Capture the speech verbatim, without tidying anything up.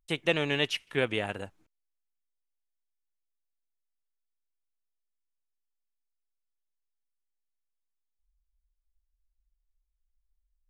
gerçekten önüne çıkıyor bir yerde.